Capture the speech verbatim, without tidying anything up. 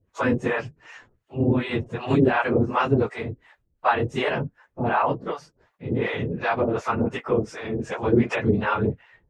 pueden ser muy, este, muy largos, más de lo que pareciera para otros. Eh, ya para los fanáticos eh, se vuelve interminable.